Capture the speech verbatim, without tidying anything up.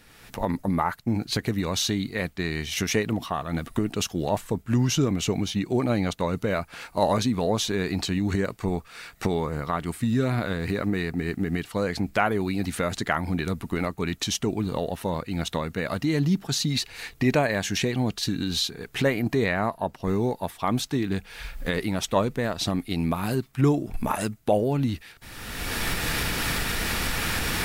om, om magten, så kan vi også se, at øh, Socialdemokraterne er begyndt at skrue op for blusset, om jeg så må sige, under Inger Støjberg, og også i vores øh, interview her på, på Radio fire, øh, her med, med, med Mette Frederiksen, der er det jo en af de første gange, hun netop begynder at gå lidt til stålet over for Inger Støjberg. Og det er lige præcis det, der er Socialdemokratiets plan, det er at prøve at fremstille øh, Inger Støjberg som en meget blå, meget borgerlig